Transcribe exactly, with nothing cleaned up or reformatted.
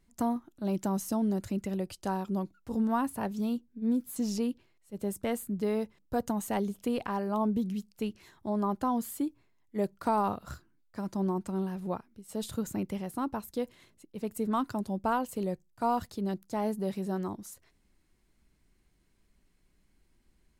tant l'intention de notre interlocuteur. Donc, pour moi, ça vient mitiger cette espèce de potentialité à l'ambiguïté. On entend aussi le corps quand on entend la voix. Puis ça, je trouve ça intéressant parce que, effectivement, quand on parle, c'est le corps qui est notre caisse de résonance.